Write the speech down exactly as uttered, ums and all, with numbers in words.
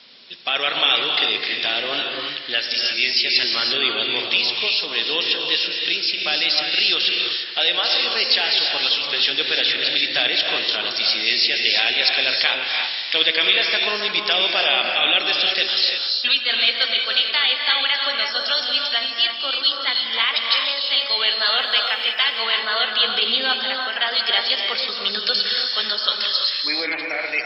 El paro armado que decretaron las disidencias al mando de Iván Mordisco sobre dos de sus principales ríos. Además, hay rechazo por la suspensión de operaciones militares contra las disidencias de alias Calarcá. Claudia Camila está con un invitado para hablar de estos temas. Luis Ernesto se conecta a esta hora con nosotros. Luis Francisco Ruiz Aguilar, él es el gobernador de Caquetá. Gobernador, bienvenido a Caracol Radio y gracias por sus minutos con nosotros. Muy buenas tardes.